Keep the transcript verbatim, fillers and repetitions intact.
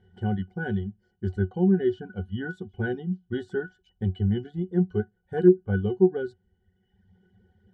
County planning is the culmination of years of planning, research, and community input headed by local residents.